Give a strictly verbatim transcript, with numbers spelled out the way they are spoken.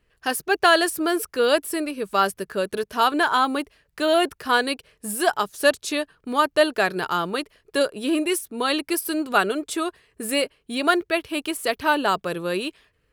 ہسپتالَس منٛز قۭدۍ سٕنٛدِ حفاظتہٕ خٲطرٕ تھاونہٕ آمٕتۍ قۭدۍ خانٕکۍ زٕ افسر چھِ معطل کرنہٕ آمٕتۍ تہٕ یِہنٛدِس مٲلکہٕ سُنٛد ونُن چھُ زِ یِمَن پٮ۪ٹھ ہٮ۪کہِ سٮ۪ٹھاہ لاپروٲیی۔